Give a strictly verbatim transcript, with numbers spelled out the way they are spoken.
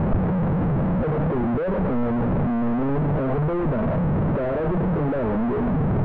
Tidak berbeda cara dikenal